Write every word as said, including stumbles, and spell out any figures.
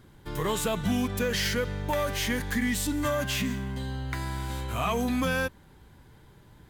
Про забуте шепоче крізь ночі, а у мене